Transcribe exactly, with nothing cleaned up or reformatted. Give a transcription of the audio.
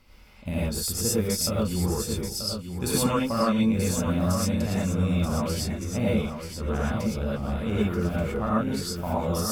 and the specifics of your tools. This morning, farming is announcing ten million dollars in pay around led by Acre Venture Partners follows